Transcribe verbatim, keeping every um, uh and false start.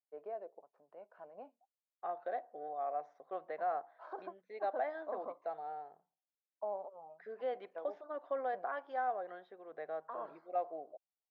얘기해야 될 것 같은데 가능해? 아 그래? 오 알았어. 그럼 어. 내가 민지가 빨간색 옷 어. 입잖아. 어어. "그게 네 입자고? 퍼스널 컬러에 응. 딱이야." 막 이런 식으로 내가 좀 아. 입으라고